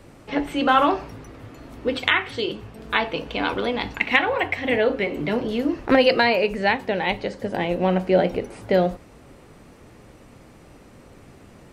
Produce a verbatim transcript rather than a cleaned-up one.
Pepsi bottle, which actually I think came out really nice. I kind of want to cut it open, don't you? I'm gonna get my X-Acto knife just because I want to feel like it's still